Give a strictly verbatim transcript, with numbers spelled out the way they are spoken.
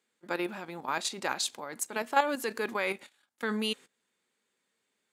everybody having washy dashboards, but I thought it was a good way for me